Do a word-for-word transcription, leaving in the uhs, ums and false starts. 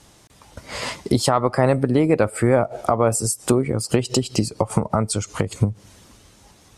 Ich habe keine Belege dafür, aber es ist durchaus richtig, dies offen anzusprechen.